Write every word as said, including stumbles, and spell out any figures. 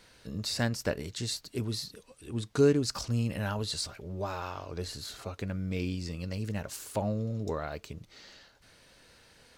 in the sense that it just, it was, it was good. It was clean. And I was just like, wow, this is fucking amazing. And they even had a phone where I can